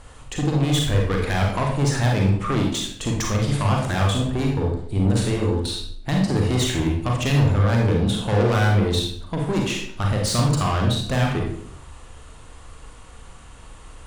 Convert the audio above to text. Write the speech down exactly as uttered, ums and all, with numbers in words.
to the newspaper account of his having preached to twenty-five thousand people in the fields, and to the history of General Harangun's whole armies, of which I had sometimes doubted.